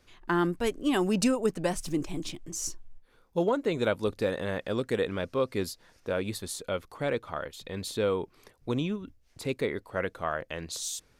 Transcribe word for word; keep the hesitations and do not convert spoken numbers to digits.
Um, but, you know, we do it with the best of intentions. Well, one thing that I've looked at, and I look at it in my book, is the use of, of credit cards. And so when you take out your credit card and